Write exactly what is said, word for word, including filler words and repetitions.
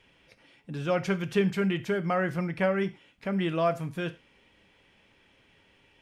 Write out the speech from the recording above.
It is I, Trevor Tim, Trinity Trev Murray from the Curry, coming to you live from First